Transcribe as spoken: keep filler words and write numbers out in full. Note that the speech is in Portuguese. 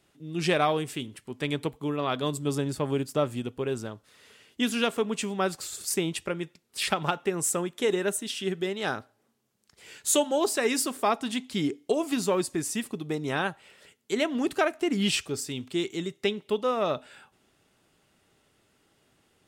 no geral, enfim, tipo, Tengen Toppa Gurren Lagann é um dos meus animes favoritos da vida, por exemplo. Isso já foi motivo mais do que suficiente pra me chamar a atenção e querer assistir B N A. Somou-se a isso o fato de que o visual específico do B N A, ele é muito característico, assim, porque ele tem toda...